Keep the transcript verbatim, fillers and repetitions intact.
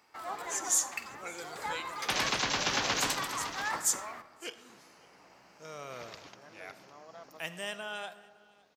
This is one of the things. uh, yeah. And then, uh...